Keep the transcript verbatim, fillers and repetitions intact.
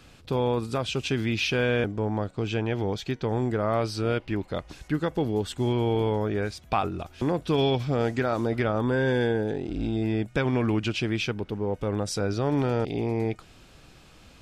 To zawsze oczywiście, bo ma korzenie włoskie, to on gra z piłka. Piłka po włosku jest palla. No to gramy, gramy i pełno ludzi oczywiście, bo to było pełna sezon i